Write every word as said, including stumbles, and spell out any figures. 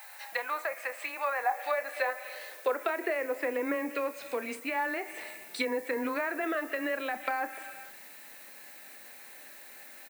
del uso excesivo de la fuerza por parte de los elementos policiales, quienes en lugar de mantener la paz